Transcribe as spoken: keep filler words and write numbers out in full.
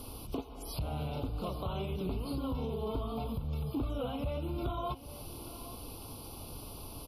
แสบเข้าไปถึงสวงเมื่อเห็นน้อง